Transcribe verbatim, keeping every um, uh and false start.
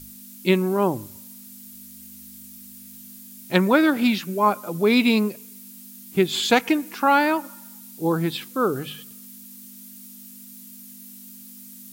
in Rome. And whether he's wa- waiting his second trial or his first,